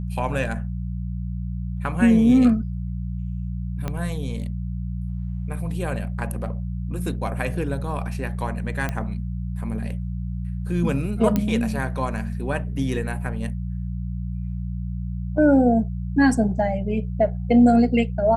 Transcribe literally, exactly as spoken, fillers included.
พร้อมเลยอะทำอืให้มทำให้นักท่องเที่ยวเนี่ยอาจจะแบบรู้สึกปลอดภัยขึ้นแล้วก็อาชญากรเนี่ยไม่กล้าทำทำอะไรคือเหมือนลดเหตุอาชญากรอะถือว่าดีเลยนะทำอย่างเงี้ยเออน่าสนใจเว้ยแบบเป็นเมืองเล็กๆแต่ว่า